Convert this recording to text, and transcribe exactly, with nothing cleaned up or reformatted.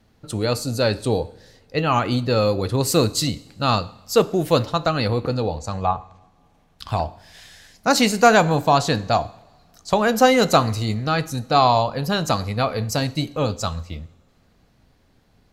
主要是在做 N R E 的委托设计，那这部分它当然也会跟着往上拉。好，那其实大家有没有发现到，从 M 三十一 的涨停，那一直到 M 三十 的涨停到 M 三十一 第二涨停，